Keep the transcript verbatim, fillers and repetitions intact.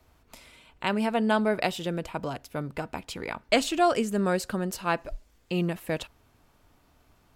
And we have a number of estrogen metabolites from gut bacteria. Estradiol is the most common type in fertility.